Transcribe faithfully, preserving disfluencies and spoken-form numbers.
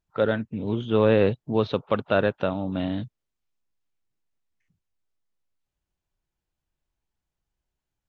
Current news जो है वो सब पढ़ता रहता हूँ मैं।